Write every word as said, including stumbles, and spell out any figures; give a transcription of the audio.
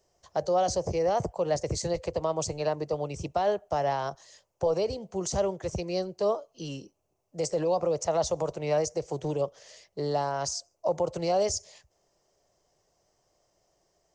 a toda la sociedad con las decisiones que tomamos en el ámbito municipal para poder impulsar un crecimiento y, desde luego, aprovechar las oportunidades de futuro. Las oportunidades